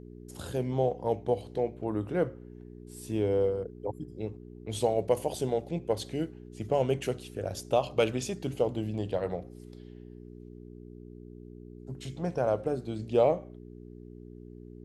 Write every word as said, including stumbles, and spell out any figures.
extrêmement important pour le club. C'est, euh, en fait, on, on s'en rend pas forcément compte parce que c'est pas un mec, tu vois, qui fait la star. Bah, je vais essayer de te le faire deviner carrément. Faut que tu te mettes à la place de ce gars.